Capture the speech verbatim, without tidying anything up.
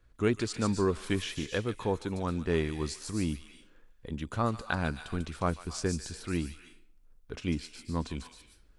Greatest number of fish he ever caught in one day was three, and you can't add twenty-five percent to three, at least not in